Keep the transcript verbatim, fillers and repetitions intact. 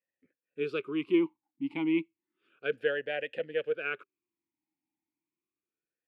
It was like Riku, Mikami. I'm very bad at coming up with acronyms.